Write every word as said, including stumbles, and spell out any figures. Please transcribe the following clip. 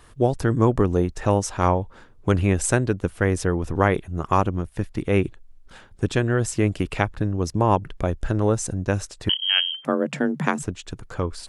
Walter Moberly tells how, when he ascended the Fraser with Wright in the autumn of fifty-eight, the generous Yankee captain was mobbed by penniless and destitute for return passage to the coast.